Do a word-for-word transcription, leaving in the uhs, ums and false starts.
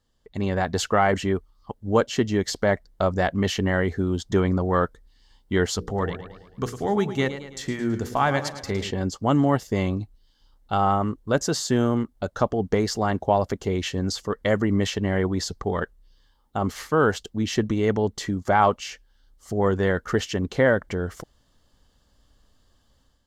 any of that describes you, what should you expect of that missionary who's doing the work you're supporting? Before we get to the five expectations, one more thing. Um, let's assume a couple baseline qualifications for every missionary we support. Um, first, we should be able to vouch for their Christian character.